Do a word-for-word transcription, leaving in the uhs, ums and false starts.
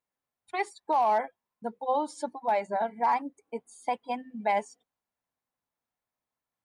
Chris Gore, the polls supervisor, ranked it second best.